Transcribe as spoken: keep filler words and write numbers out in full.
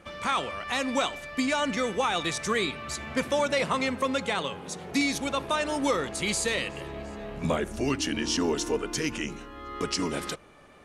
Power and wealth beyond your wildest dreams. Before they hung him from the gallows, these were the final words he said. My fortune is yours for the taking, but you'll have to